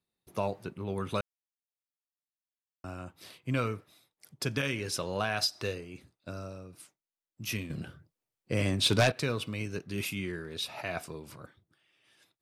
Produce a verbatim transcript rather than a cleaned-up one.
thought that the Lord's let. Uh, you know, today is the last day of June. And so that tells me that this year is half over.